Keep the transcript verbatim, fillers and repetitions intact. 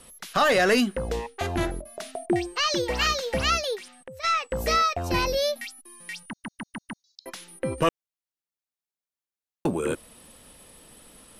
Hi, Ellie. Ellie, Ellie, Ellie. Search, search, Ellie.